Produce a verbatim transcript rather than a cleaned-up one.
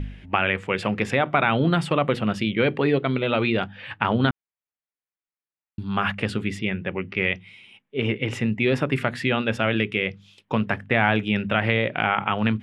para el esfuerzo, aunque sea para una sola persona. Si yo he podido cambiarle la vida a una, más que suficiente, porque el sentido de satisfacción de saber de que contacté a alguien, traje a, a una empresa